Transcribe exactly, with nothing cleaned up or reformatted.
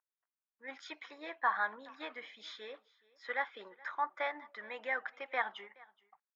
Multiplié par un millier de fichiers, cela fait une trentaine de mégaoctets perdus.